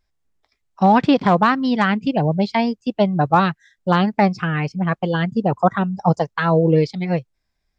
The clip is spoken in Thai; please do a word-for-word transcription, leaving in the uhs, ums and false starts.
อ๋อที่แถวบ้านมีร้านที่แบบว่าไม่ใช่ที่เป็นแบบว่าร้านแฟรนไชส์ใช่ไหมคะเป็นร้านที่แบบเขาทำออกจากเตาเลยใช่ไหมเอ่ย